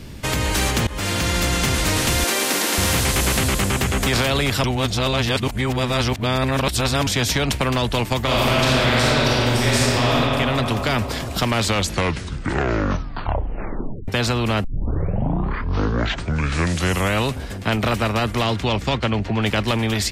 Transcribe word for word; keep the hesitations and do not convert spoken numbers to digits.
Israel i Hamas a la Jaduk va desovar les negociacions per un alto al foc a la que eren a tocar. Hamas ha estat ha donat les condicions d'Israel han retardat l'alto al foc. En un comunicat la milícia